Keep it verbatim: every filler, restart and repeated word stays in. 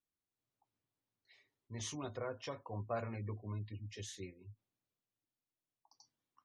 Nessuna traccia compare nei documenti successivi.